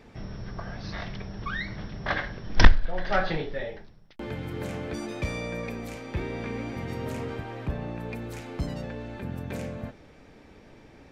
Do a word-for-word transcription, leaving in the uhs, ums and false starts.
For Christ's sake. Don't touch anything.